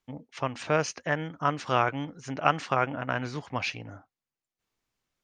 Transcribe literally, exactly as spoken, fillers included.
Von First N Anfragen sind Anfragen an eine Suchmaschine.